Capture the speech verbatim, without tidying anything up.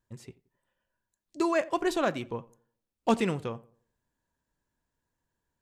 Sì. Due, ho preso la tipo. Ho tenuto